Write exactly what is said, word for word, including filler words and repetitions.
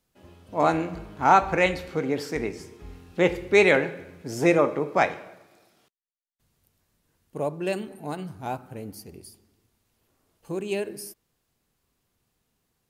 on half-range Fourier series with period zero to pi. Problem on half-range series. Fourier